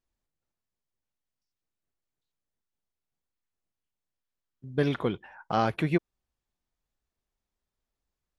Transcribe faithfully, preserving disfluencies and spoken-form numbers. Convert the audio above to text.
बिल्कुल। आ, क्योंकि